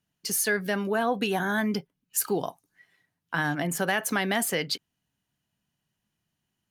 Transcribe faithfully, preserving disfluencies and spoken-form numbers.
to serve them well beyond school. Um, and so that's my message.